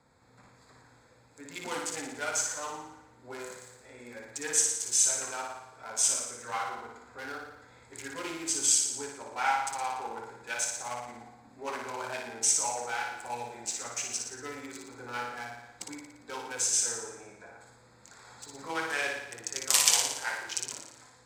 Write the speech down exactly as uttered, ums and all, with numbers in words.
The D one ten does come with a, a disc to set it up, uh, set up the driver with the printer. If you're going to use this with the laptop or with the desktop, you want to go ahead and install that and follow the instructions. If you're going to use it with an iPad, we don't necessarily need that. So we'll go ahead and take off all the packaging.